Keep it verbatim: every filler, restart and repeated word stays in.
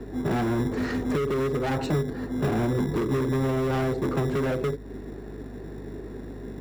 um, three days of action. Um, we memorialised the country record.